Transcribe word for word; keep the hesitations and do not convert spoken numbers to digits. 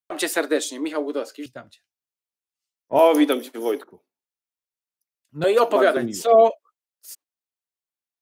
Witam cię serdecznie, Michał Łudowski, witam cię. O, witam cię, Wojtku. No i opowiadaj, co,